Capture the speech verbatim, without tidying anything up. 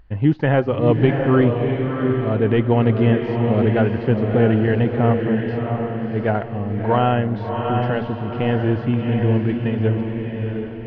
And Houston has a, a big three uh, that they're going against. Uh, they got a defensive player of the year in their conference. They got um, Grimes, who transferred from Kansas. He's been doing big things ever